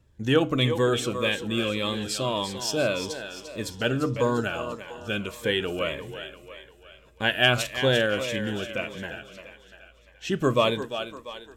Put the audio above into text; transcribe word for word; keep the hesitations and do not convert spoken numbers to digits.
The opening, the opening verse of that Neil Young song says, "It's better to burn out than to fade away." I asked Claire if she knew what that meant. She provided